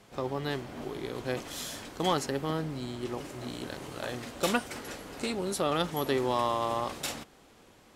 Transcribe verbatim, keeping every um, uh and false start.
扣分咧唔會嘅 ，OK。咁我寫翻二六二零嚟，咁咧基本上咧我哋話